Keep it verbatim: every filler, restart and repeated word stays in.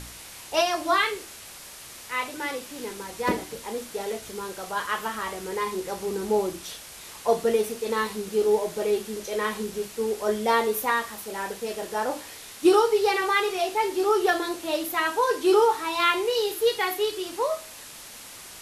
ee waan aadimani fina ma jaalate anis jaalachumaan qaba arra haadha manaa hin qabu namooji obboleessi cinaa hin jiru obboleettiin cinaa hin jirtu ollaan isaa kasilaa dhufee gargaaru jiruu biyya namaani beekan jiruu yaman keessaafuu jiruu hayaanni isii tasiitiifuu